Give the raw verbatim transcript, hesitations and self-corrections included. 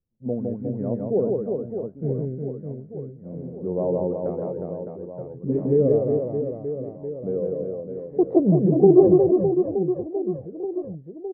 梦梦梦，然后做了做了做了做了做了做了，有吧？我我想想想，没没有了，没有没有没有没有没有。我操！你这个梦，你这个梦，你这个梦，你这个梦。